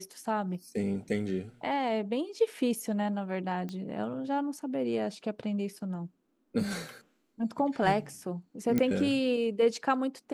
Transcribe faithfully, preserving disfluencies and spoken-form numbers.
sabe. Sim, entendi. É bem difícil, né, na verdade. Eu já não saberia, acho que aprender isso não. Muito complexo. Você tem É. que dedicar muito